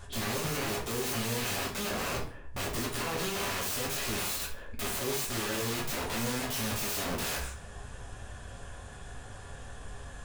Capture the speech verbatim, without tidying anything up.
You know that those men have shown that we probably have some troops to face the early or chances on Earth.